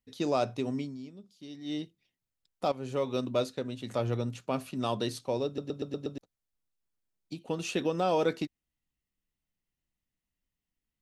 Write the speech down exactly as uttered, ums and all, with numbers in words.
Que lá tem um menino que ele tava jogando, basicamente, ele tava jogando tipo uma final da escola dele. E quando chegou na hora que